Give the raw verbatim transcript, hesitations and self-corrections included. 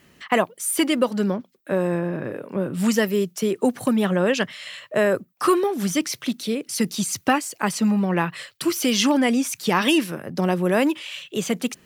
Alors, ces débordements, euh, vous avez été aux premières loges. Euh, comment vous expliquez ce qui se passe à ce moment-là ? Tous ces journalistes qui arrivent dans la Vologne et cette